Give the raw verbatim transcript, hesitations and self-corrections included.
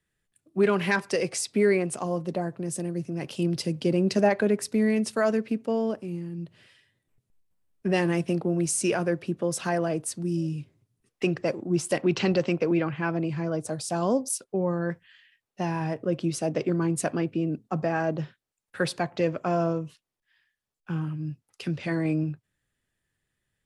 we don't have to experience all of the darkness and everything that came to getting to that good experience for other people. And then I think when we see other people's highlights, we think that we st- we tend to think that we don't have any highlights ourselves, or that, like you said, that your mindset might be in a bad perspective of um, comparing